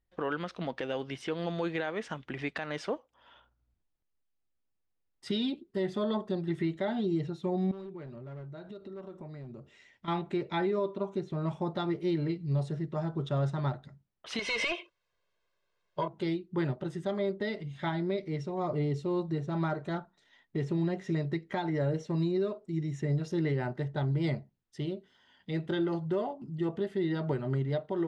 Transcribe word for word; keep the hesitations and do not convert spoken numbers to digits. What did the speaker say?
problemas como que de audición no muy graves amplifican eso. Sí, eso lo amplifica y esos son muy buenos. La verdad, yo te los recomiendo. Aunque hay otros que son los J B L, no sé si tú has escuchado esa marca. Sí, sí, sí. Ok, bueno, precisamente Jaime, esos, esos de esa marca es una excelente calidad de sonido y diseños elegantes también, ¿sí? Entre los dos, yo preferiría, bueno, me iría por los